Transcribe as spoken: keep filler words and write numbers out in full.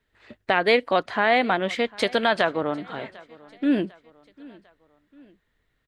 তাদের কথায় মানুষের চেতনা জাগরণ হয়। হুম।